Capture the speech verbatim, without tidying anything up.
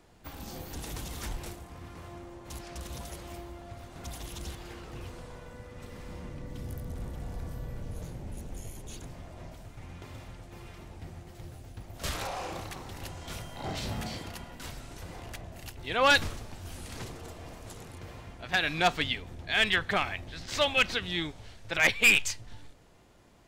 You know what? I've had enough of you and your kind. Just so much of you that I hate.